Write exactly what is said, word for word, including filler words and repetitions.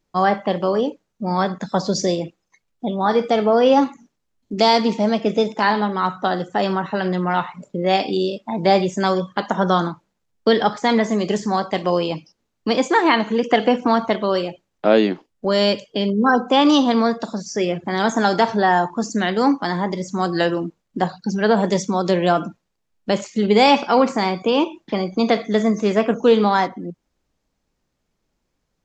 مواد تربوية ومواد تخصصية. المواد التربوية ده بيفهمك ازاي تتعامل مع الطالب في أي مرحلة من المراحل، ابتدائي إعدادي ثانوي حتى حضانة. كل الأقسام لازم يدرسوا مواد تربوية، من اسمها يعني كلية تربية في مواد تربوية. ايوه. والنوع التاني هي المواد التخصصية، فأنا مثلا لو داخلة قسم علوم فأنا هدرس مواد العلوم، داخل قسم رياضة هدرس مواد الرياضة. بس في البداية في أول سنتين كانت إن أنت لازم تذاكر كل المواد.